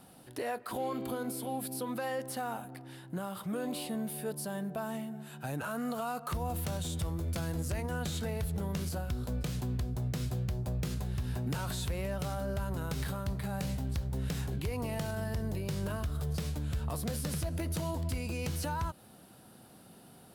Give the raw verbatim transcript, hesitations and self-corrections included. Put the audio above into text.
Der Kronprinz ruft zum Welttag, nach München führt sein Bein. Ein anderer Chor verstummt, ein Sänger schläft nun sacht. Nach schwerer, langer Krankheit ging er in die Nacht. Aus Mississippi trug die Gitarre